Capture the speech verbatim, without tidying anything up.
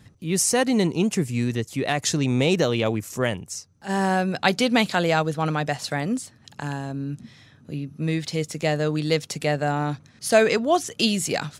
You said in an interview that you actually made Aliyah with friends. Um, I did make Aliyah with one of my best friends. Um, we moved here together, we lived together. So it was easier